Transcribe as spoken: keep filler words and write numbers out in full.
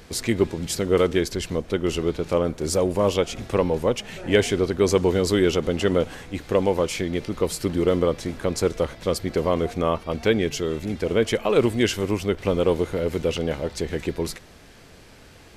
Polskiego Publicznego Radia jesteśmy od tego, żeby te talenty zauważać i promować. I ja się do tego zobowiązuję, że będziemy ich promować nie tylko w Studiu Rembrandt i koncertach transmitowanych na antenie czy w internecie, ale również w różnych plenerowych wydarzeniach, akcjach, jakie Polskie